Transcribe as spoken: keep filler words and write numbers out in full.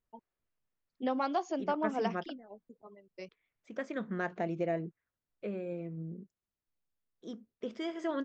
Nos mandó a y nos sentarnos a casi la nos mata. esquina, básicamente. Sí, casi nos mata, literal. Eh, y estoy desde ese momento